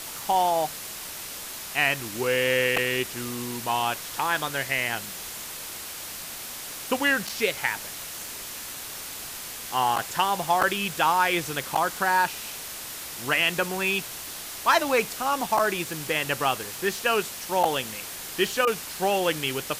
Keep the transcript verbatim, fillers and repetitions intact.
call, and way too much time on their hands. So weird shit happens. Uh, Tom Hardy dies in a car crash randomly. By the way, Tom Hardy's in Band of Brothers. This show's trolling me. This show's trolling me with the